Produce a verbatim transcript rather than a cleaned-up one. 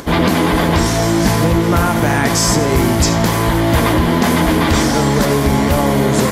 in my backseat.